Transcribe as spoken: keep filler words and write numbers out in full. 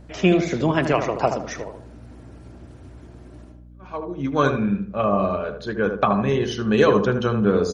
听史宗翰教授他怎么说。毫无疑问，呃，这个党内是没有真正的